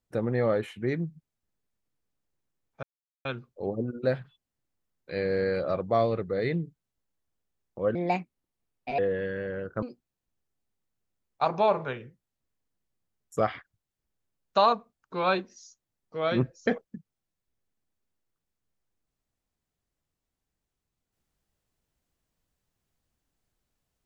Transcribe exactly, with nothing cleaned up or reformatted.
تمانية وعشرين حلو. ولا آه، أربعة وأربعين ولا لا آه، خم... أربعة وأربعين. صح. طب كويس كويس.